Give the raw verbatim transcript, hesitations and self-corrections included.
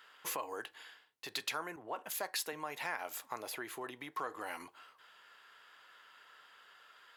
forward to determine what effects they might have on the three forty B program.